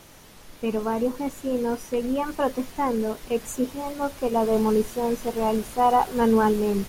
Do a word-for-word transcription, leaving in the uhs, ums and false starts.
Pero varios vecinos seguían protestando, exigiendo que la demolición se realizara manualmente.